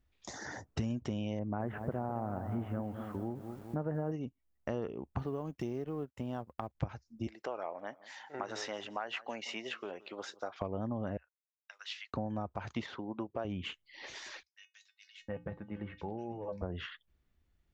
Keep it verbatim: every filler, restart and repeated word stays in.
Tem, tem, é mais pra região sul. Na verdade, é, o Portugal inteiro tem a, a parte de litoral, né? Mas assim, as mais conhecidas que você tá falando, é, elas ficam na parte sul do país. É, perto de Lisboa, mas